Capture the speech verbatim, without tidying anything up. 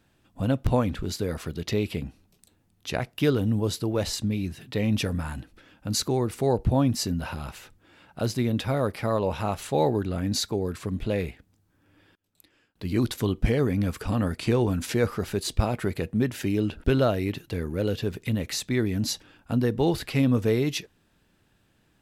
when a point was there for the taking. Jack Gillen was the Westmeath danger man and scored four points in the half, as the entire Carlow half-forward line scored from play. The youthful pairing of Conor Keogh and Fiachra Fitzpatrick at midfield belied their relative inexperience, and they both came of age